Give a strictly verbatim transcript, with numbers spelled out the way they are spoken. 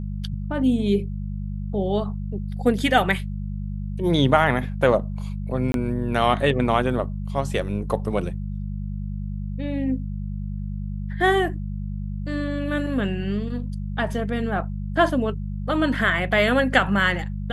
ข้อดีโหคนคิดออกไหมมีบ้างนะแต่แบบมันน้อยเอ้ยมันน้อยจนแบบข้อเสียมันกลบไปหมดเลยอืมถ้าอืมมันเหมือนอาจจะเป็นแบบถ้าสมมติว่ามันหายไปแล้วมันกลับมาเนี่ย